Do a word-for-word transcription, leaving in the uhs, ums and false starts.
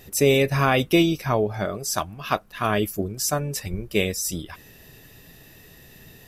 借貸機構響審核貸款申請嘅時候